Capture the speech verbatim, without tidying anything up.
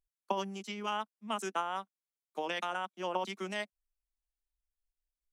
こんにちは、マスター。これからよろしくね。